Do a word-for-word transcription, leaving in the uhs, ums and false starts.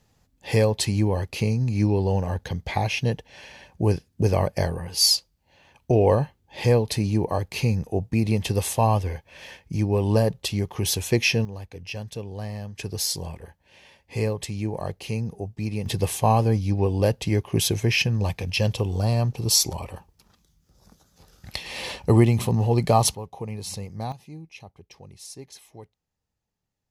Hail to you, our King. You alone are compassionate with, with our errors. Or, hail to you, our King, obedient to the Father. You were led to your crucifixion like a gentle lamb to the slaughter. Hail to you, our King, obedient to the Father. You were led to your crucifixion like a gentle lamb to the slaughter. A reading from the Holy Gospel according to Saint Matthew, chapter twenty-six, fourteen.